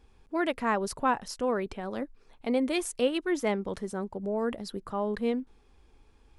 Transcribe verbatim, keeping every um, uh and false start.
Mordecai was quite a storyteller, and in this Abe resembled his Uncle Mord, as we called him.